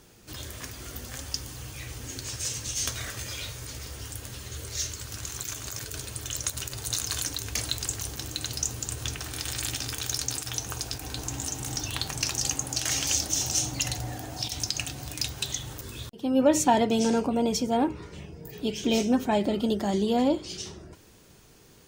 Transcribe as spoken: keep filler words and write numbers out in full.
देखिए व्यूअर्स, सारे बैंगनों को मैंने इसी तरह एक प्लेट में फ्राई करके निकाल लिया है।